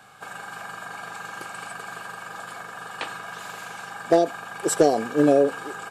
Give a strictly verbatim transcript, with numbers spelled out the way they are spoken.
But it's gone, you know.